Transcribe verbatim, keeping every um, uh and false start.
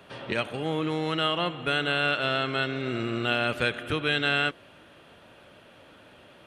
يقولون ربنا آمنا فاكتبنا